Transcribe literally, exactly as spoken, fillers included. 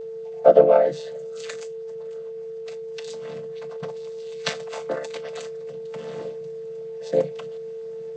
Otherwise, see.